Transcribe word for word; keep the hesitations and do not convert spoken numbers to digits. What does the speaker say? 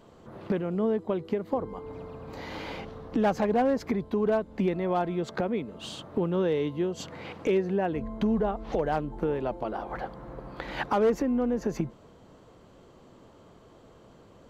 pero no de cualquier forma. La Sagrada Escritura tiene varios caminos. Uno de ellos es la lectura orante de la palabra. A veces no necesitamos